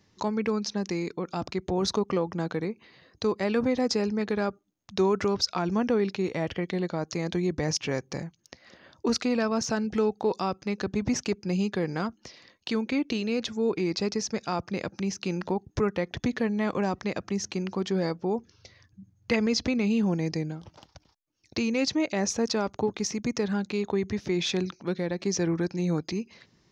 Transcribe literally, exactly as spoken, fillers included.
Comedones ना दे और आपके पोर्स को क्लॉग ना करे। तो एलोवेरा जेल में अगर आप दो ड्रॉप्स आलमंड ऑयल के ऐड करके लगाते हैं तो ये बेस्ट रहता है। उसके अलावा सन ब्लॉक को आपने कभी भी स्किप नहीं करना, क्योंकि टीनेज वो एज है जिसमें आपने अपनी स्किन को प्रोटेक्ट भी करना है और आपने अपनी स्किन को जो है वो डैमेज भी नहीं होने देना। टीनेज में एज सच आपको किसी भी तरह के कोई भी फेशियल वगैरह की ज़रूरत नहीं होती।